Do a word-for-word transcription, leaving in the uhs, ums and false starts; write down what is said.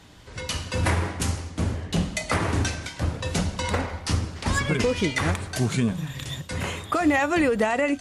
Kuhinja. Kuhinja. Ko ne voli udarati